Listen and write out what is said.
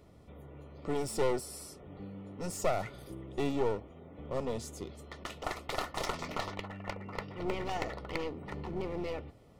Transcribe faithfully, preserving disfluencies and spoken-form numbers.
Princess Nsa Eyo Honesty. I've never, um, I've never met